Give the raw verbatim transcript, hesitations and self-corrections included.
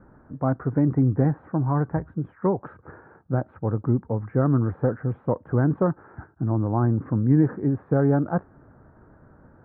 by preventing deaths from heart attacks and strokes? That's what a group of German researchers sought to answer. And on the line from Munich is Serjan At.